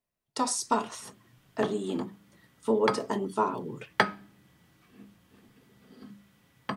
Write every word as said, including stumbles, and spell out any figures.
Dosbarth yr un, fod yn fawr.